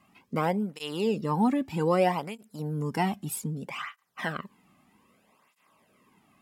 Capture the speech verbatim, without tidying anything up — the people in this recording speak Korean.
난 매일 영어를 배워야 하는 임무가 있습니다.